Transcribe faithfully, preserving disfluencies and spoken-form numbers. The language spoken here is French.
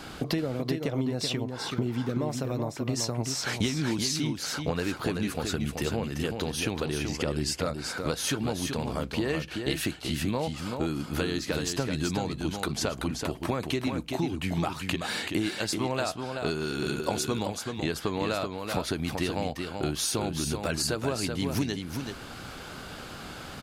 dans leur détermination. Mais évidemment, ça va dans tous les sens. Il y a eu aussi, on avait prévenu François Mitterrand, on a dit attention, Valéry Giscard d'Estaing va sûrement vous tendre un piège. Et effectivement, euh, Valéry Giscard d'Estaing lui demande comme ça, brûle pour point, quel est le cours du marque. Et à ce moment-là, euh, en ce moment, et à ce moment-là, François Mitterrand euh, semble ne pas le savoir. Il dit vous n'êtes